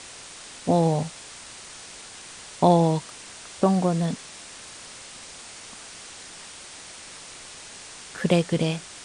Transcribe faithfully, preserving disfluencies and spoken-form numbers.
어. 어 그런 거는 그래, 그래.